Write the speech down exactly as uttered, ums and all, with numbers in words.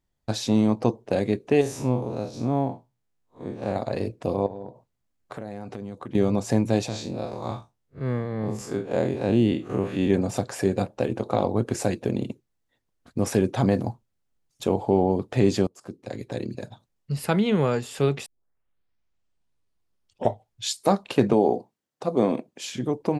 写真を撮ってあげて、その、えっと、クライアントに送る用の宣材写真などが、うん。作ってあげたり、プロフィールの作成だったりとか、ウェブサイトに載せるための情報、ページを作ってあげたりみたいな。サミンは所属し、あ、したけど、多分仕事